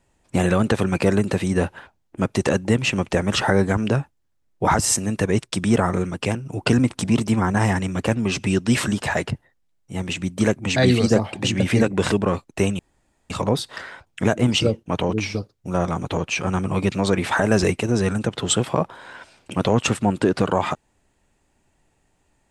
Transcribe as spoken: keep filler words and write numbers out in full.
يعني لو انت في المكان اللي انت فيه ده ما بتتقدمش، ما بتعملش حاجة جامدة، وحاسس ان انت بقيت كبير على المكان، وكلمة كبير دي معناها يعني المكان مش بيضيف ليك حاجة، يعني مش بيديلك، مش ايوه بيفيدك، صح، مش انت بيفيدك فهمت. بخبرة تاني. خلاص، لا امشي، بالظبط ما تقعدش. بالظبط. لا لا، ما تقعدش. انا من وجهة نظري في حالة زي كده، زي اللي انت بتوصفها، ما تقعدش في منطقة الراحة.